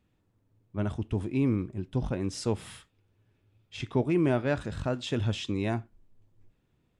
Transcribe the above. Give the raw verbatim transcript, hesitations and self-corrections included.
ואנחנו טובעים אל תוך האינסוף, שיכורים מהריח אחד של השנייה,